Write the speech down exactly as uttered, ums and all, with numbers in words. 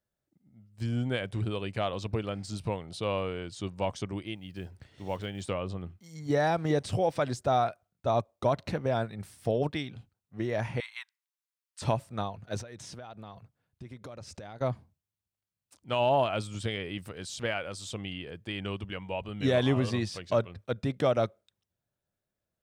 vidne, at du hedder Richard, og så på et eller andet tidspunkt, så, så vokser du ind i det. Du vokser ind i størrelserne. Ja, men jeg tror faktisk, der, der godt kan være en fordel ved at have et tough navn, altså et svært navn. Det kan godt være stærkere. Nå, altså du tænker, i svært, altså som i, det er noget, du bliver mobbet med. Ja, lige præcis. Og, og det gør dig